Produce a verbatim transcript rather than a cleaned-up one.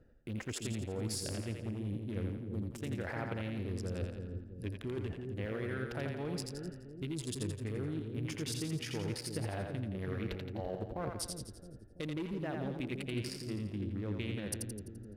interesting voice. And I think when you, you know, when things are happening, it is a the good narrator type voice. It is just a very interesting choice to have him narrate all the parts. And maybe that won't be the case in the real game.